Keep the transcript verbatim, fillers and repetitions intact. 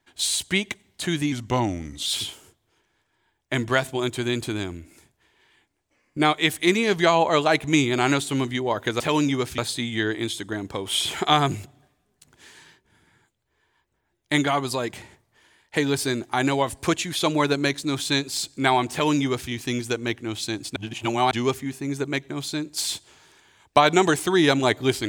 speak to these bones, and breath will enter into them. Now, if any of y'all are like me, and I know some of you are, because I'm telling you if I see your Instagram posts, um, and God was like, hey, listen, I know I've put you somewhere that makes no sense. Now I'm telling you a few things that make no sense. Now, did you know I do a few things that make no sense? By number three, I'm like, listen,